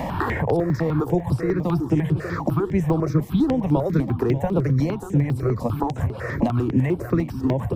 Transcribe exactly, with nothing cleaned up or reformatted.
Und äh, wir fokussieren uns natürlich auf etwas, wo wir schon vierhundert Mal darüber geredet haben, aber jetzt wird es wirklich Fakt. Nämlich Netflix macht